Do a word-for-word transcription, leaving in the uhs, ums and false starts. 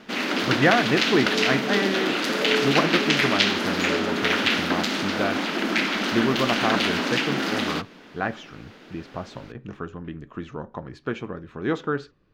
But yeah, Netflix. I, I the one that came to mind was too much is that they were gonna have their second ever live stream this past Sunday. The first one being the Chris Rock comedy special right before the Oscars.